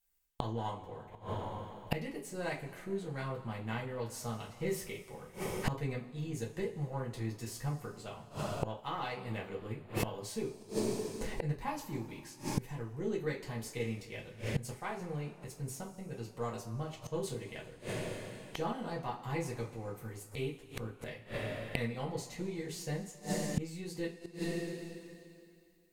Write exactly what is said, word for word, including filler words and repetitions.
a longboard. I did it so that I could cruise around with my nine-year-old son on his skateboard, helping him ease a bit more into his discomfort zone, while I, inevitably, follow suit. In the past few weeks, we've had a really great time skating together, and surprisingly, it's been something that has brought us much closer together. John and I bought Isaac a board for his eighth birthday, and in the almost two years since, he's used it